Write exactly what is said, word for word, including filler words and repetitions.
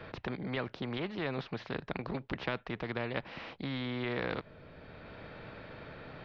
какие-то мелкие медиа, ну, в смысле, там, группы, чаты и так далее. И